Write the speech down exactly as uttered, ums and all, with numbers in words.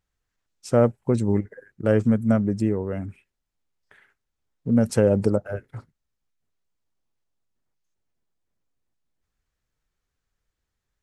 सब कुछ भूल गए, लाइफ में इतना बिजी हो गए हैं। तुमने अच्छा याद दिलाया।